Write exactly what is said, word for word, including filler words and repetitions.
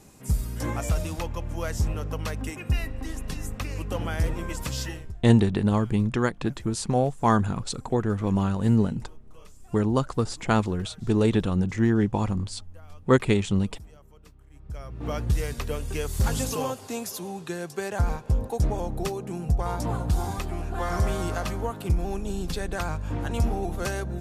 Ended in our being directed to a small farmhouse a quarter of a mile inland, where luckless travellers belated on the dreary bottoms were occasionally back then, don't get I just want things to get better. Go go do me, I be working money cheddar. I need move